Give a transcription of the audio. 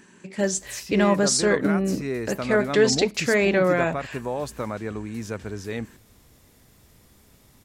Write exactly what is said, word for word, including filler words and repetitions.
because sì, you know of a certain a characteristic trait or a, da parte vostra, Maria Luisa, per esempio.